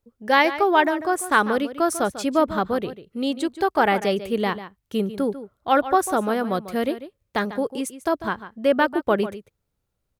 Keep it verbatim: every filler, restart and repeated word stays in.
ଗାଏକୱାଡ଼ଙ୍କ ସାମରିକ ସଚିବ ଭାବରେ ନିଯୁକ୍ତ କରାଯାଇଥିଲା, କିନ୍ତୁ ଅଳ୍ପ ସମୟ ମଧ୍ୟରେ ତାଙ୍କୁ ଇସ୍ତଫା ଦେବାକୁ ପଡ଼ିଥିଲା ।